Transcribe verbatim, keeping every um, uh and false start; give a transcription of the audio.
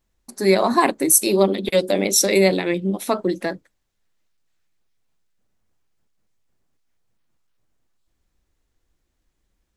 estudiabas artes y bueno, yo también soy de la misma facultad.